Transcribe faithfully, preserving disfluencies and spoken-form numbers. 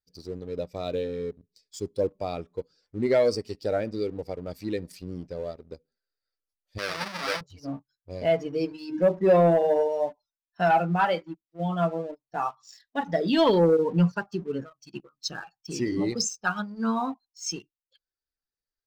secondo me, da fare sotto al palco. L'unica cosa è che chiaramente dovremmo fare una fila infinita, guarda. Eh, Immagino, eh, eh, ti devi proprio armare di buona volontà. Guarda, io ne ho fatti pure tanti di concerti, ma sì, quest'anno sì.